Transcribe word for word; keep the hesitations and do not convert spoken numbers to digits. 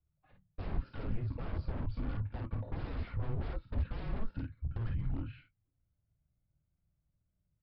Studies also observed that the correlation was deterministic to English.